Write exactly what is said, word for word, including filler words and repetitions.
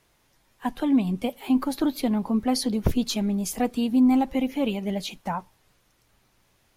Attualmente è in costruzione un complesso di uffici amministrativi nella periferia della città.